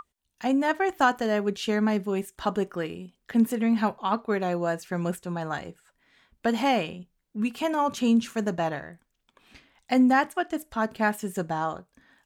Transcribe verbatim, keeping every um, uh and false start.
I never thought that I would share my voice publicly, considering how awkward I was for most of my life. But hey, we can all change for the better. And that's what this podcast is about.